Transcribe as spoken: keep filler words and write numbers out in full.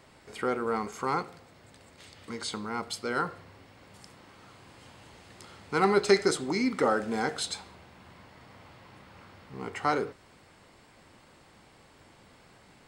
Thread around front, make some wraps there. Then I'm going to take this weed guard next. I'm going to try to